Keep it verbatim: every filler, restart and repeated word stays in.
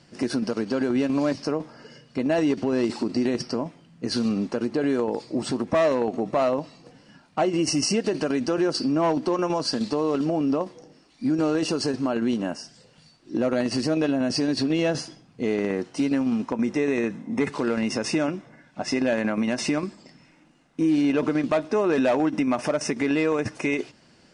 que es un territorio bien nuestro, que nadie puede discutir esto, es un territorio usurpado, ocupado. Hay diecisiete territorios no autónomos en todo el mundo y uno de ellos es Malvinas. La Organización de las Naciones Unidas eh, tiene un comité de descolonización, así es la denominación, y lo que me impactó de la última frase que leo es que